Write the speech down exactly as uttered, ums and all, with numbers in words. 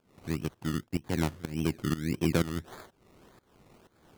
Wie geht's dir? Wie kann ich helfen?